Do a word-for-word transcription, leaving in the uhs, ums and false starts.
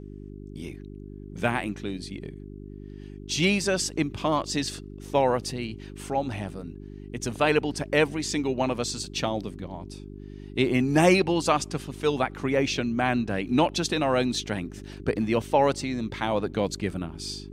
You. That includes you. Jesus imparts his authority from heaven. It's available to every single one of us as a child of God. It enables us to fulfill that creation mandate, not just in our own strength, but in the authority and power that God's given us.